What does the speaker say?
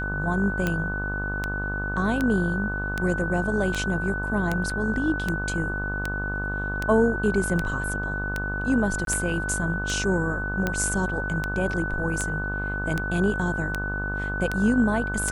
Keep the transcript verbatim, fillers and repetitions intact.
one thing. I mean, where the revelation of your crimes will lead you to. Oh, it is impossible. You must have saved some surer, more subtle and deadly poison than any other, that you might escape